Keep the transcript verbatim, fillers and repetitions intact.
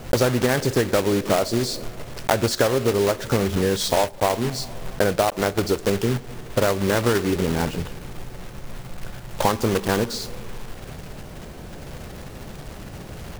As I began to take double E classes, I discovered that electrical engineers solve problems and adopt methods of thinking that I would never have even imagined. Quantum mechanics,